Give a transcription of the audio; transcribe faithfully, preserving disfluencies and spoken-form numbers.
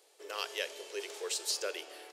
not yet completed course of study.